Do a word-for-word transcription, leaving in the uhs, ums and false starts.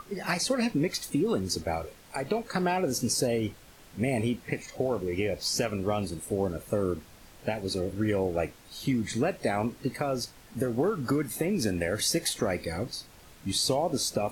I sort of have mixed feelings about it. I don't come out of this and say, man, he pitched horribly. He gave up seven runs and four and a third. That was a real, like, huge letdown because there were good things in there. Six strikeouts. You saw the stuff